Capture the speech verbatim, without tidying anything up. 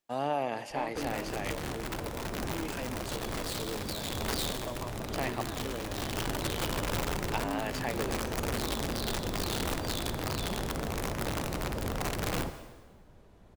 อาใช่ๆๆไม่มีใครเหมาะสมกับตัวเองนะต้องเอาใช่ครับเลยอาใช่เลย